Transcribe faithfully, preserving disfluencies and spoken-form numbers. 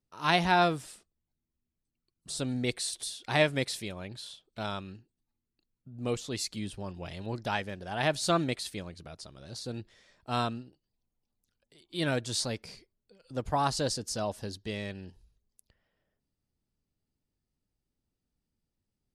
I have some mixed, I have mixed feelings, um, mostly skews one way, and we'll dive into that. I have some mixed feelings about some of this, and, um, you know, just like the process itself has been